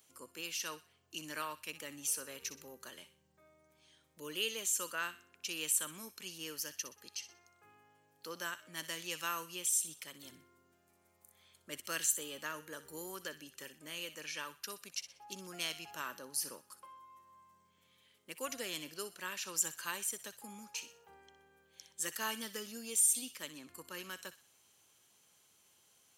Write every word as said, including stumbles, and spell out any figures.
ko pešal in roke ga niso več ubogale. Bolele so ga, če je samo prijel za čopič. Toda nadaljeval je s slikanjem. Med prste je dal blago, da bi trdneje držal čopič in mu ne bi padal z rok. Nekoč ga je nekdo vprašal, zakaj se tako muči. Zakaj nadaljuje s slikanjem, ko pa ima tako